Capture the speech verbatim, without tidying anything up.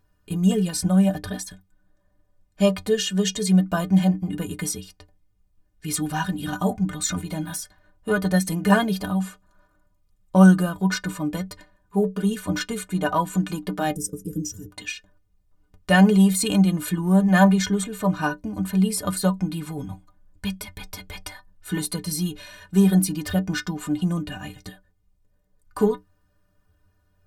Emilias neue Adresse. Hektisch wischte sie mit beiden Händen über ihr Gesicht. Wieso waren ihre Augen bloß schon wieder nass? Hörte das denn gar nicht auf? Olga rutschte vom Bett, hob Brief und Stift wieder auf und legte beides auf ihren Schreibtisch. Dann lief sie in den Flur, nahm die Schlüssel vom Haken und verließ auf Socken die Wohnung. »Bitte, bitte, bitte«, flüsterte sie, während sie die Treppenstufen hinuntereilte. Kurt